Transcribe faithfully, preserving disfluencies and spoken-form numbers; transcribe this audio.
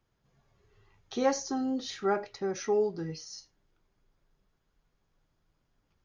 Kirsten shrugged her shoulders.